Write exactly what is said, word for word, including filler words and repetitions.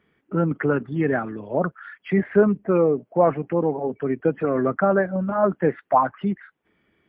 în clădirea lor, ci sunt, cu ajutorul autorităților locale, în alte spații,